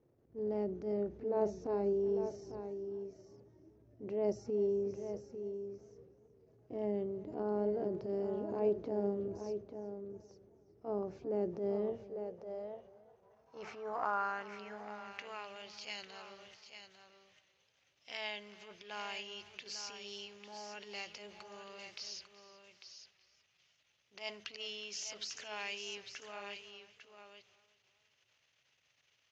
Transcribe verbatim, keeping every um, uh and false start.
leather, plus size dresses and all other items of leather. If you are new to our channel and would like to see more leather goods, then please subscribe to our